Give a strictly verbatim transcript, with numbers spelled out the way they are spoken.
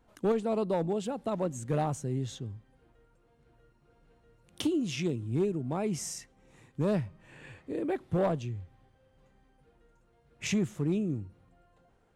Hoje, na hora do almoço, já estava uma desgraça isso. Que engenheiro mais, né? Como é que pode? Chifrinho.